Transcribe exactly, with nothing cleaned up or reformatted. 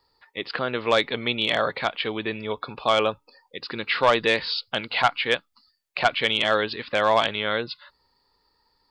It's kind of like a mini error catcher within your compiler. It's going to try this and catch it, catch any errors if there are any errors.